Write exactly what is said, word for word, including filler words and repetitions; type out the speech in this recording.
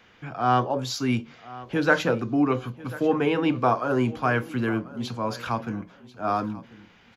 Um, obviously, he was actually at the Bulldogs before Manly, but only played through their New South Wales Cup and um,